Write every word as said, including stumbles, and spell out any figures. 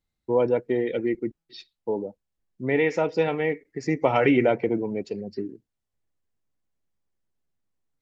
गोवा जाके अभी कुछ होगा। मेरे हिसाब से हमें किसी पहाड़ी इलाके पे घूमने चलना चाहिए।